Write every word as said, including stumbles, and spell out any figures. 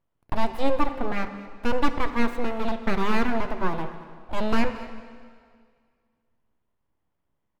രജീന്ദർ കുമാർ തന്റെ പ്രഭാഷണങ്ങളിൽ പറയാറുള്ളത് പോലെ എല്ലാം